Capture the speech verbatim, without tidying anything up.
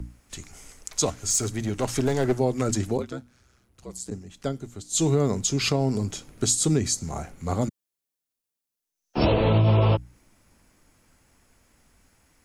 So, jetzt ist das Video doch viel länger geworden, als ich wollte. Trotzdem, ich danke fürs Zuhören und Zuschauen und bis zum nächsten Mal. Maran.